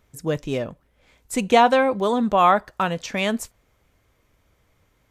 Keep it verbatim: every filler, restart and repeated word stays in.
with you. Together, we'll embark on a trans